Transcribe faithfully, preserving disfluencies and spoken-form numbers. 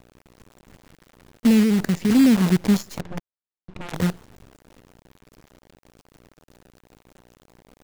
Новинка фильмов две тысячи двадцатого года.